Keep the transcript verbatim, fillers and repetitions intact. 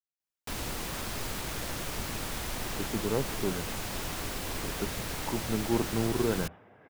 Ты дурак, что ли? Это крупный город на Урале.